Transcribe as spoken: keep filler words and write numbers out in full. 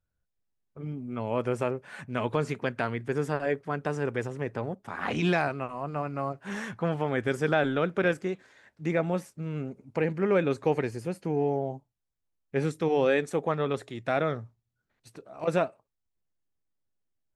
No, no, sal- no, con cincuenta mil pesos, ¿sabe cuántas cervezas me tomo? Paila, no, no, no, como para metérsela al LOL, pero es que, digamos, mm, por ejemplo, lo de los cofres, eso estuvo, eso estuvo denso cuando los quitaron. Estu- O sea,